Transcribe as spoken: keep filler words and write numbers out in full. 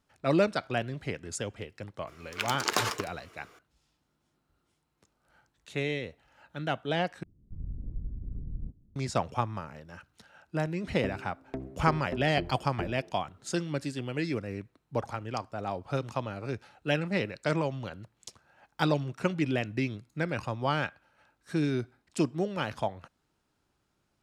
เราเริ่มจาก landing page หรือ sales page กันก่อนเลยว่ามันคืออะไรกันโอเคอันดับแรกคือมีสองความหมายนะ landing page อะครับความหมายแรกเอาความหมายแรกก่อนซึ่งมันจริงๆมันไม่ได้อยู่ในบทความนี้หรอกแต่เราเพิ่มเข้ามาก็คือ landing page เนี่ยก็ลงเหมือนอารมณ์เครื่องบิน landing นั่นหมายความว่าคือจุดมุ่งหมายของ